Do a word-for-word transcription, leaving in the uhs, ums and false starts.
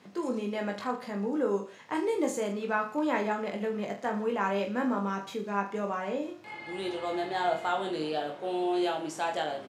သူ့အနေနဲ့မထောက်ခံဘူးလို့အနှစ်၂၀နီးပါးကွန်းရရောက်တဲ့အလုပ်နဲ့အသက်မွေးလာတဲ့မတ်မာမာဖြူကပြောပါတယ်လူတွေတော်တော်များများတော့စားဝင်တွေကတော့ကွန်းရောက်ပြီးစားကြတယ်